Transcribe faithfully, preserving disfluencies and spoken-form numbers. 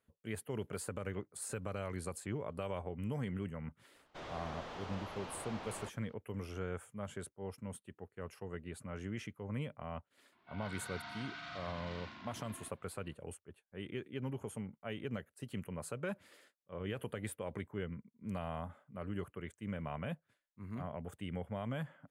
priestoru pre seba, sebarealizáciu a dáva ho mnohým ľuďom. A jednoducho som presvedčený o tom, že v našej spoločnosti, pokiaľ človek je snaživý, šikovný a, a má výsledky, a má šancu sa presadiť a uspieť. Hej, jednoducho som aj jednak cítim to na sebe. Ja to takisto aplikujem na, na ľuďoch, ktorých v tíme máme, mm-hmm. alebo v tímoch máme.